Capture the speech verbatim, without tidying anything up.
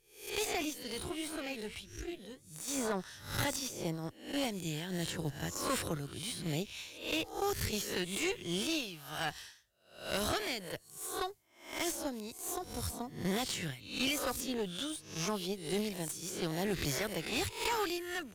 Spécialiste des troubles du sommeil depuis plus de dix ans, praticienne en E M D R, naturopathe, sophrologue du sommeil et autrice du livre Remède sans insomnie cent pour cent naturel. Il est sorti le douze janvier deux mille vingt-six et on a le plaisir d'accueillir Caroline.